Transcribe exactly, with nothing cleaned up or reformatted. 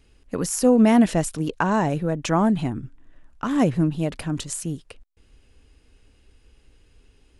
It was so manifestly I who had drawn him, I whom he had come to seek.